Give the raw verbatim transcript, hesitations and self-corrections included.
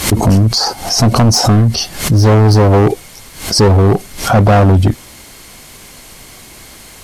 Le compte cinquante-cinq zéro zéro zéro à Bar-le-Duc.